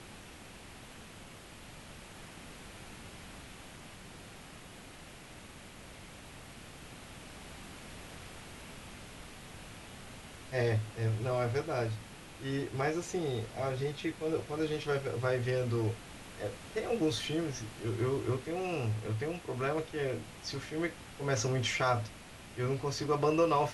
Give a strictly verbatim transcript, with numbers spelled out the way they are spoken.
É, é, não, é verdade. E, mas assim, a gente, quando, quando a gente vai, vai vendo. É, tem alguns filmes, eu, eu, eu tenho um, eu tenho um problema que é, se o filme começa muito chato, eu não consigo abandonar o